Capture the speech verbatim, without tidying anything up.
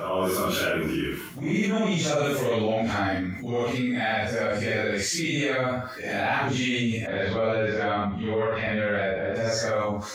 all this time chatting with you. We've known each other for a long time, working at uh, together at Expedia, at Apogee, as well as um, your tenure at, at Tesco.